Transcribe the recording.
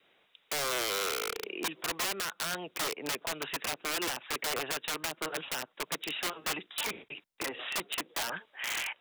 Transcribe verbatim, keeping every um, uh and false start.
E il problema anche quando si tratta dell'Africa è esacerbato dal fatto che ci sono delle cicliche siccità